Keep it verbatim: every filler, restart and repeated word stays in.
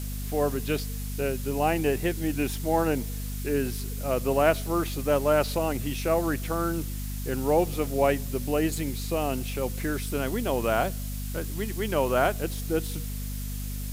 before, but just the, the line that hit me this morning is uh, the last verse of that last song. He shall return in robes of white, the blazing sun shall pierce the night. We know that. We we know that. That's that's